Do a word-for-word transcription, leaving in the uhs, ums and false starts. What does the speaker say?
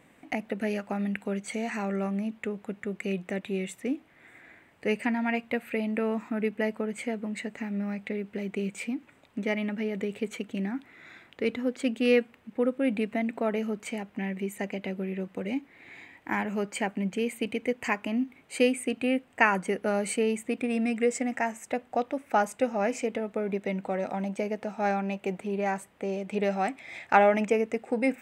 একটা ভাইয়া কমেন্ট করেছে how long it took to get the TSC. তো এখানে আমার একটা ফ্রেন্ডও রিপ্লাই করেছে এবং সাথে আমিও একটা রিপ্লাই দিয়েছি, জানি না ভাইয়া দেখেছে কি না। তো এটা হচ্ছে গিয়ে পুরোপুরি ডিপেন্ড করে হচ্ছে আপনার ভিসা ক্যাটাগরির ওপরে, আর হচ্ছে আপনি যে সিটিতে থাকেন সেই সিটির কাজ, সেই সিটির ইমিগ্রেশনের কাজটা কত ফাস্টে হয় সেটার উপর ডিপেন্ড করে। অনেক জায়গাতে হয় অনেক ধীরে আস্তে ধীরে হয়, আর অনেক জায়গাতে খুবই